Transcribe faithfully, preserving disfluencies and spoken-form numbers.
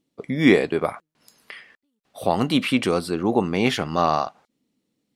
月，对吧？皇帝批折子如果没什么